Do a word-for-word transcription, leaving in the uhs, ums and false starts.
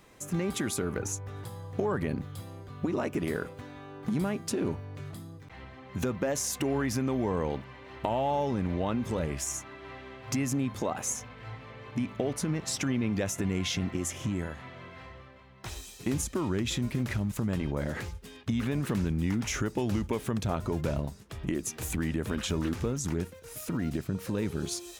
Nature Service. Oregon. We like it here. You might too. The best stories in the world, all in one place. Disney Plus. The ultimate streaming destination is here. Inspiration can come from anywhere, even from the new Triple Lupa from Taco Bell. It's three different chalupas with three different flavors.